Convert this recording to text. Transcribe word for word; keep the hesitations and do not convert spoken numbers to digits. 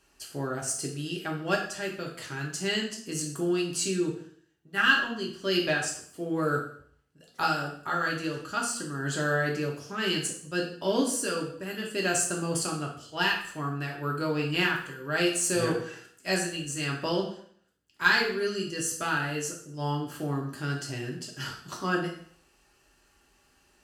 for us to be and what type of content is going to not only play best for uh, our ideal customers, our ideal clients, but also benefit us the most on the platform that we're going after, right? So yeah. As an example, I really despise long form content on